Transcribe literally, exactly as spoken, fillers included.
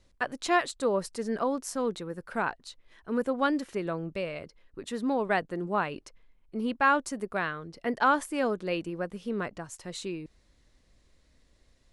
At the church door stood an old soldier with a crutch, and with a wonderfully long beard, which was more red than white, and he bowed to the ground, and asked the old lady whether he might dust her shoes.